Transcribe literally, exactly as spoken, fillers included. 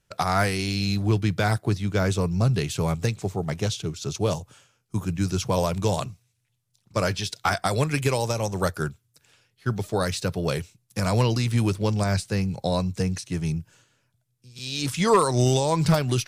I will be back with you guys on Monday, so I'm thankful for my guest hosts as well, who can do this while I'm gone. But I just, I, I wanted to get all that on the record here before I step away. And I want to leave you with one last thing on Thanksgiving. If you're a longtime listener